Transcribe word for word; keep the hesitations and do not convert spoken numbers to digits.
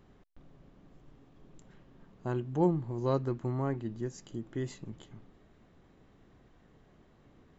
альбом влада бумаги детские песенки